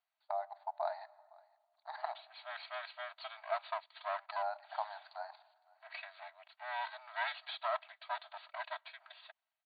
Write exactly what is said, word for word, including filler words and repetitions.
Fragen vorbei. Ich will, ich will, ich will zu den ernsthaften Fragen kommen. Ja, die kommen jetzt gleich. Okay, sehr gut. Äh, in welchem Staat liegt heute das altertümliche